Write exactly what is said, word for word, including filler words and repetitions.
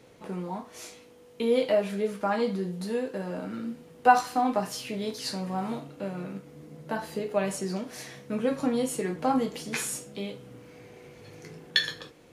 un peu moins. Et euh, je voulais vous parler de deux euh, parfums en particulier qui sont vraiment euh, parfaits pour la saison. Donc le premier c'est le pain d'épices et